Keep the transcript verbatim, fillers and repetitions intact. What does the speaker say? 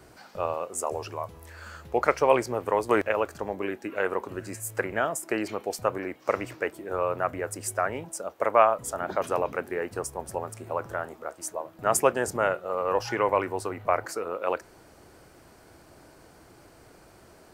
založila. Pokračovali sme v rozvoji elektromobility aj v roku dvetisíctrinásť, keď sme postavili prvých päť nabíjacích staníc a prvá sa nachádzala pred riaditeľstvom Slovenských elektrární v Bratislave. Následne sme rozširovali vozový park elektrární